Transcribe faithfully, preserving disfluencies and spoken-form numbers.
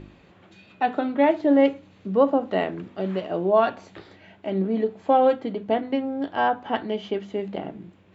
I congratulate both of them on their awards, and we look forward to deepening our partnerships with them.